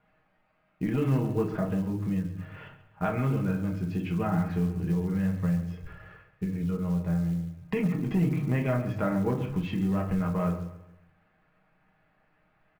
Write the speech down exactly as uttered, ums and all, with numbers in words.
You don't know what Captain Hook means. I'm not the one that's going to teach you. Go and ask your, your women friends if you don't know what I mean. Think, think, Megan Thee Stallion, what could she be rapping about?